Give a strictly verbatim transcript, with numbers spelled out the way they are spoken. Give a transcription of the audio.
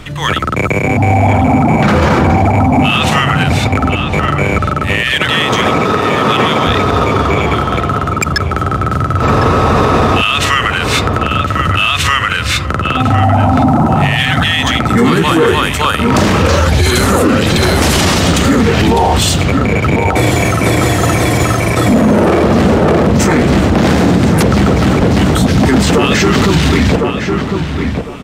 Reporting. Affirmative. Affirmative. Engaging. On my way. Affirmative. Affirmative. Affirmative. Engaging. Unit ready. Flying. Unit lost. Training. Construction complete. Construction complete.